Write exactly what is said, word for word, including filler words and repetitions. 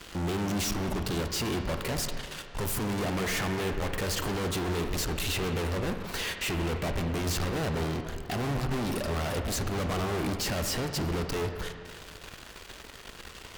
Mainly শুরু করতে যাচ্ছি এই পডকাস্ট। হোপফুলি আমার সামনের পডকাস্টগুলো যেগুলো এপিসোড হিসেবে বের হবে সেগুলো টপিক বেসড হবে এবং এমনভাবেই এপিসোডগুলো বানানোর ইচ্ছা আছে যেগুলোতে